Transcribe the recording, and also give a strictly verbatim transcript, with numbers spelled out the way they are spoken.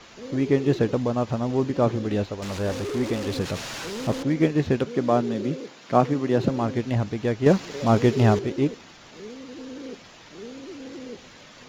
Quick entry setup बना था ना, वो भी काफ़ी बढ़िया सा बना था यहाँ पे, क्विक एंट्री सेटअप। अब क्विक एंट्री सेटअप के बाद में भी काफ़ी बढ़िया सा मार्केट ने यहाँ पे क्या किया, मार्केट ने यहाँ पे एक